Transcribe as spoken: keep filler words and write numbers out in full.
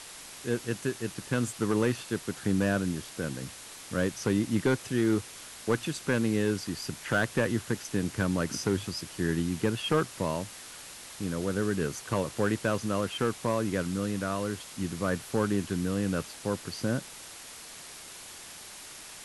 it, it, it depends the relationship between that and your spending, right? So you, you go through what your spending is, you subtract out your fixed income like Social Security, you get a shortfall, you know, whatever it is, call it forty thousand dollars shortfall, you got a million dollars, you divide forty into a million, that's four percent.